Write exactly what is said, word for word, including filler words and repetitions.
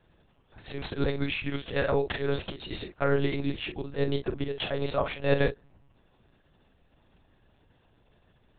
Since the language used in our parents' kits is currently English, would there need to be a Chinese option added?